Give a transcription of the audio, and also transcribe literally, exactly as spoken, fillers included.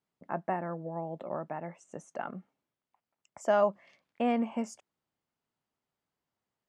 a better world or a better system. So in history,